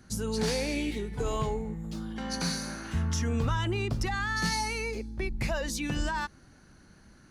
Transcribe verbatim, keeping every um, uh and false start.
The way to go. True money died because you lied.